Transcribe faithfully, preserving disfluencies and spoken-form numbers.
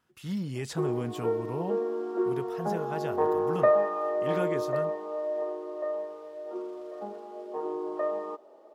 비이해찬 의원 쪽으로 오히려 판세가 가지 않을까. 물론 일각에서는